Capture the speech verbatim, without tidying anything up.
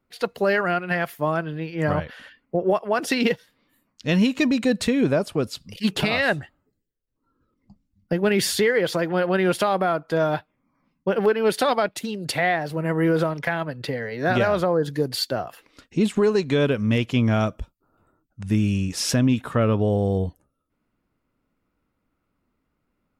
to play around and have fun. And, he, you know, right. w- once he... And he can be good too. That's what's He tough. can. Like when he's serious, like when, when he was talking about... Uh, when, when he was talking about Team Taz whenever he was on commentary. That, yeah. that was always good stuff. He's really good at making up the semi-credible